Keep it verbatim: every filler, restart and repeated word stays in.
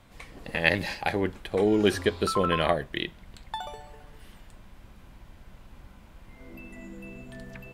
And I would totally skip this one in a heartbeat.